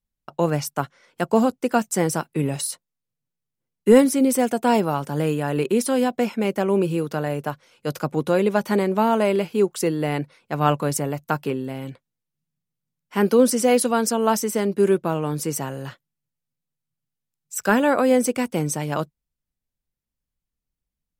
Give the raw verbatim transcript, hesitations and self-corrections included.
ovesta ja kohotti katseensa ylös. Yön siniseltä taivaalta leijaili isoja pehmeitä lumihiutaleita, jotka putoilivat hänen vaaleille hiuksilleen ja valkoiselle takilleen. Hän tunsi seisovansa lasisen pyrypallon sisällä. Skylar ojensi kätensä ja otti